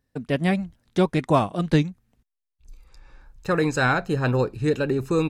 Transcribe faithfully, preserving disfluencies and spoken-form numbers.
Test nhanh cho kết quả âm tính. Theo đánh giá thì Hà Nội hiện là địa phương